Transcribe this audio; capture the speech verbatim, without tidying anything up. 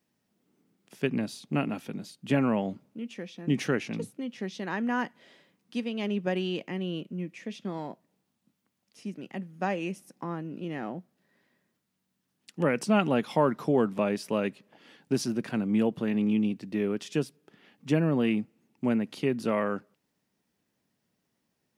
fitness, not not fitness, general nutrition. Nutrition. Just nutrition. I'm not giving anybody any nutritional, excuse me, advice on, you know. Right. It's not like hardcore advice like this is the kind of meal planning you need to do. It's just generally when the kids are